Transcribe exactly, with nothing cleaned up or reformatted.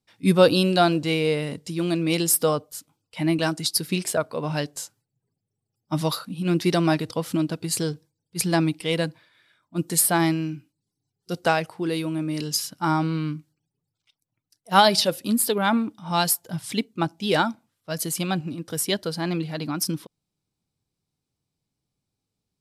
über ihn dann die, die jungen Mädels dort kennengelernt, ist zu viel gesagt, aber halt einfach hin und wieder mal getroffen und ein bisschen, bisschen damit geredet. Und das sind total coole junge Mädels. Ähm, ja, ist auf Instagram, heißt Flip Mattia, falls es jemanden interessiert, da sind nämlich auch die ganzen